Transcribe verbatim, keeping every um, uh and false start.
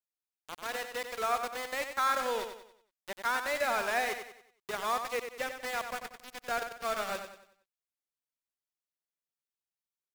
हमारे एतेक लग में नहीं ठाड़ हो, देखा नहीं रहल है कि हम एटीएम में अपन दर्ज कर रहल